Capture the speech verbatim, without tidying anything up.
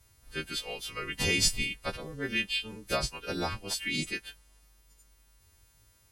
It is also very tasty, but our religion does not allow us to eat it.